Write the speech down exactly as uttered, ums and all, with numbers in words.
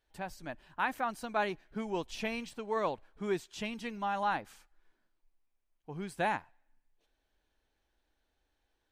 Testament. I found somebody who will change the world, who is changing my life. Well, who's that?